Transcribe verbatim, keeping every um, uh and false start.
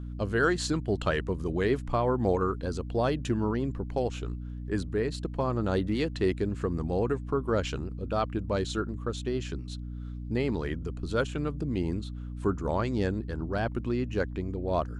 A very simple type of the wave power motor as applied to marine propulsion is based upon an idea taken from the mode of progression adopted by certain crustaceans, namely the possession of the means for drawing in and rapidly ejecting the water.